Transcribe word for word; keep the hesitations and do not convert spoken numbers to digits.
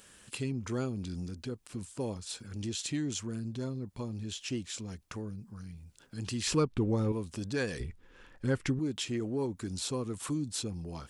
became drowned in the depth of thoughts, and his tears ran down upon his cheeks like torrent rain. And he slept a while of the day, after which he awoke and sought of food somewhat.